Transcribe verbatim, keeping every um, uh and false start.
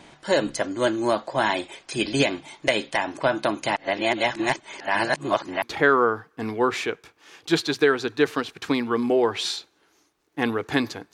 เพิ่มจำนวนงัวควายที่เลี้ยงได้ตามความต้องการและแล้วงัดและงอกงัด terror and worship just as there is a difference between remorse and repentance